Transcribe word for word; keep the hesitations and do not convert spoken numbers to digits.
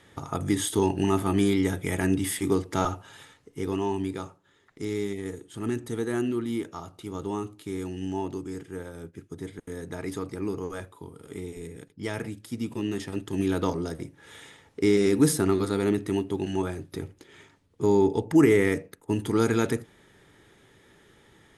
ha visto una famiglia che era in difficoltà economica e solamente vedendoli ha attivato anche un modo per, eh, per poter eh, dare i soldi a loro, ecco, e li ha arricchiti con centomila dollari. E questa è una cosa veramente molto commovente. O- oppure controllare la tecnologia